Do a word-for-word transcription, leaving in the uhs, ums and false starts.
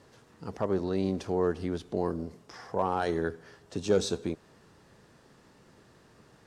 I probably lean toward he was born prior to Joseph being